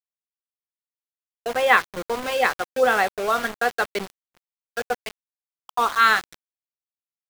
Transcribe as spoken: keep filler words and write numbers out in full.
ก็ไม่อยากก็ไม่อยากจะพูดอะไรเพราะว่ามันก็จะเป็นก็จะเป็นข้ออ้าง